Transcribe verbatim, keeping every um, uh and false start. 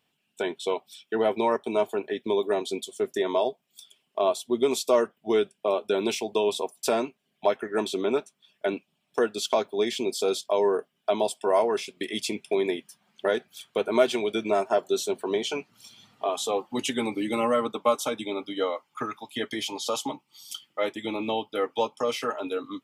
thing. So here we have norepinephrine eight milligrams into fifty milliliters. Uh, so we're going to start with uh, the initial dose of ten micrograms a minute, and per this calculation it says our mLs per hour should be eighteen point eight, right? But imagine we did not have this information. Uh, so what you're going to do, you're going to arrive at the bedside, you're going to do your critical care patient assessment, right? You're going to note their blood pressure and their